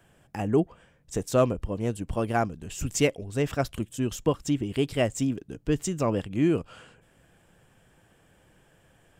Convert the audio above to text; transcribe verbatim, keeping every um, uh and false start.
à l'eau. Cette somme provient du programme de soutien aux infrastructures sportives et récréatives de petite envergure.